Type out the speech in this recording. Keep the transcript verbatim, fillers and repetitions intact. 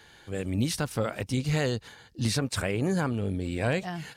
været minister før, at de ikke havde ligesom trænet ham noget mere, ikke? Ja.